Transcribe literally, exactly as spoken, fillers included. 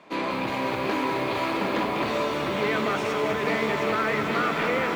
Yeah, my sword, it ain't as light as my pen.